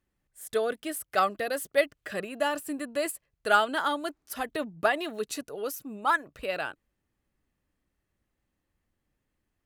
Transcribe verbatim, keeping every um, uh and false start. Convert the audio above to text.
Store کس کاونٹرس پیٹھ خریدار سٕنٛد دٔسۍ ترٛاونہٕ آمٕژ ژھۄٹہٕ بنہٕ وٕچھتھ اوس من پھیران۔